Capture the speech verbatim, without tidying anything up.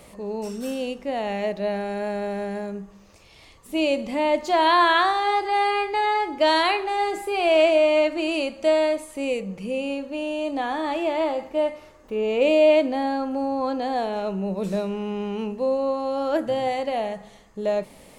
ಭೂಮಿಕರ ಸಿದ್ಧಚಾರಣ ಗಣ ಸೇವಿತ ಸಿದ್ಧಿ ವಿನಾಯಕ ತೇ ನಮೋ ನಮೋ ಲಂಬೋದರ ಲಕ್